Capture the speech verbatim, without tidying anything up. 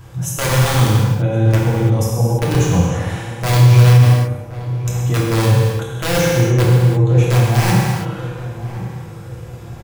sterowaniu taką jednostką optyczną. Także kiedy ktoś używa takiego określenia,